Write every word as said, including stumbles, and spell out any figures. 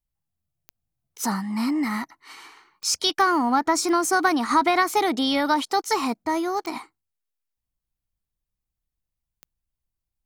残念ね。指揮官を私のそばにはべらせる理由が一つ減ったようで。